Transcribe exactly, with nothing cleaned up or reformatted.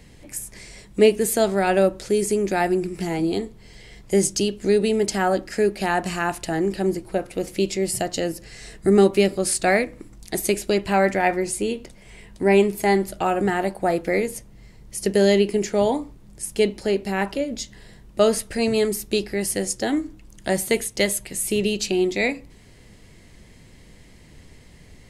make the Silverado a pleasing driving companion. This deep ruby metallic crew cab half-ton comes equipped with features such as remote vehicle start, a six-way power driver's seat, rain sense automatic wipers, stability control, skid plate package, Bose premium speaker system, a six-disc C D changer,